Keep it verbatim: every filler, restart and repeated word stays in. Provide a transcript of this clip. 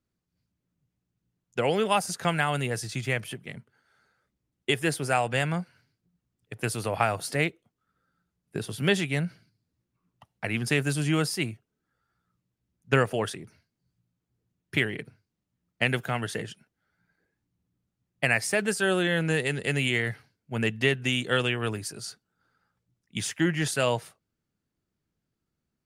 Their only losses come now in the S E C championship game. If this was Alabama, if this was Ohio State, if this was Michigan, I'd even say if this was U S C, they're a four seed. Period. End of conversation. And I said this earlier in the in, in the year when they did the earlier releases. You screwed yourself